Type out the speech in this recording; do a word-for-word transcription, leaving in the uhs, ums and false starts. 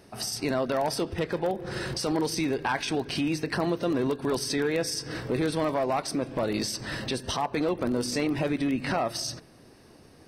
You know, they're also pickable. Someone will see the actual keys that come with them. They look real serious. But here's one of our locksmith buddies just popping open those same heavy-duty cuffs.